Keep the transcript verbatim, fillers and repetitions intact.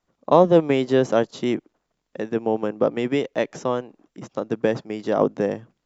all the majors are cheap at the moment but maybe Exxon is not the best major out there